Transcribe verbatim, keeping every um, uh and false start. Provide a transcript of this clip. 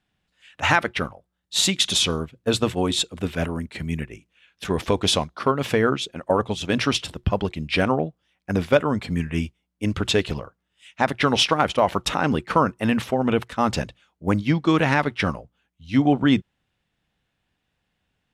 The Havoc Journal seeks to serve as the voice of the veteran community through a focus on current affairs and articles of interest to the public in general and the veteran community in particular. Havoc Journal strives to offer timely, current, and informative content. When you go to Havoc Journal, you will read